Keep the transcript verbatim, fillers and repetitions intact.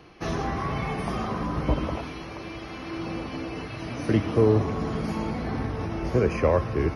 Pretty cool. Look at a shark, dude.